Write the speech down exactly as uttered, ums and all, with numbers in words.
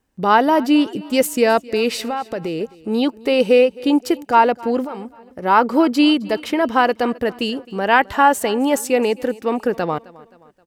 बालाजी इत्यस्य पेश्वा पदे नियुक्तेः किञ्चित्कालपूर्वं, राघोजी दक्षिणभारतं प्रति मराठासैन्यस्य नेतृत्वं कृतवान्।